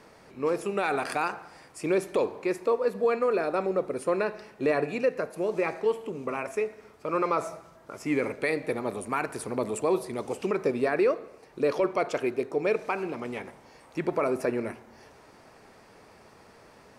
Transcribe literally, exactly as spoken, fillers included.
No es una alajá, sino es tov. ¿Qué es tov? Es bueno, le adama a una persona, le arguile tatzmo, de acostumbrarse, o sea, no nada más así de repente, nada más los martes o nada más los jueves, sino acostúmbrate diario, lejol pachachrit, de comer pan en la mañana, tipo para desayunar.